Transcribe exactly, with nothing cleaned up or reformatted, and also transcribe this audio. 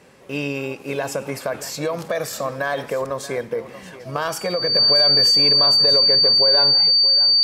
Y, y la satisfacción personal que uno siente, más que lo que te puedan decir, más de lo que te puedan